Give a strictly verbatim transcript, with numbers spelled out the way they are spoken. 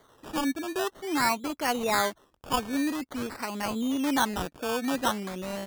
सानफ्रोमबो फुङाव बेकारियाव थाजिम रुटि सावनायनि मोनामनायखौ मोजां मोनो।